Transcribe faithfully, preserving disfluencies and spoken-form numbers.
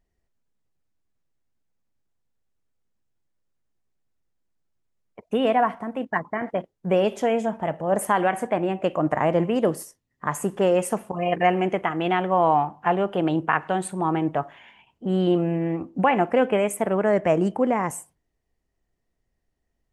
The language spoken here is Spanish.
Sí, era bastante impactante. De hecho, ellos para poder salvarse tenían que contraer el virus. Así que eso fue realmente también algo, algo que me impactó en su momento. Y mm, bueno, creo que de ese rubro de películas